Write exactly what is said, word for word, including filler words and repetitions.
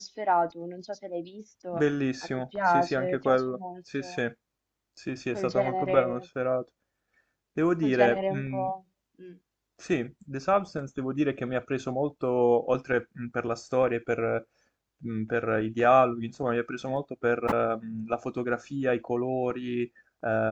Nosferatu, non so se l'hai visto, a te Bellissimo, sì sì, piace, anche piace quello. Sì sì, molto sì sì, è quel stato molto bello, genere, Nosferatu. Devo quel dire, genere un mh, po'... mm. sì, The Substance devo dire che mi ha preso molto, oltre mh, per la storia e per, mh, per i dialoghi, insomma, mi ha preso molto per mh, la fotografia, i colori, eh,